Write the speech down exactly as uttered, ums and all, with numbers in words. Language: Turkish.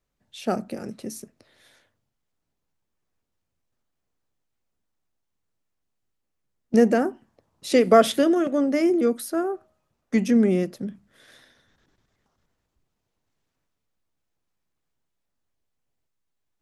Şak yani kesin. Neden? Şey başlığı mı uygun değil yoksa gücü mü yetmi?